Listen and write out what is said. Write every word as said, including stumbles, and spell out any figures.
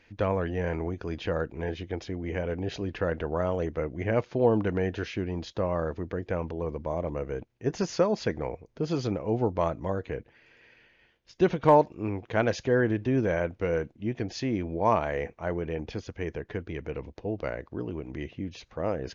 dollar yen weekly chart, and as you can see, we had initially tried to rally, but we have formed a major shooting star. If we break down below the bottom of it, it's a sell signal. This is an overbought market. It's difficult and kind of scary to do that, but you can see why I would anticipate there could be a bit of a pullback. Really wouldn't be a huge surprise.